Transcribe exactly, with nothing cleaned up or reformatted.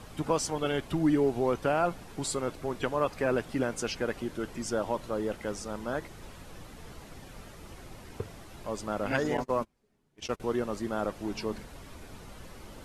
Tudjuk azt mondani, hogy túl jó voltál, huszonöt pontja maradt, kell egy kilences kerekítő, hogy tizenhatra érkezzen meg. Az már a helyén van, és akkor jön az imára kulcsolt